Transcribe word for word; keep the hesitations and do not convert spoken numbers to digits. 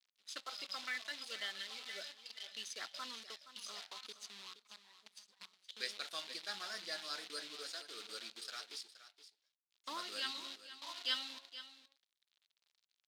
Seperti pemerintah juga dananya juga disiapkan untuk uh, COVID semua. Best perform kita malah Januari dua ribu dua puluh satu loh, dua ribu seratus. Oh, yang yang yang